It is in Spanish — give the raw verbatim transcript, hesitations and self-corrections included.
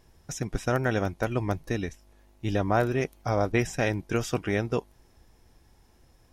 se empezaron a levantar los manteles, y la Madre Abadesa entró sonriendo.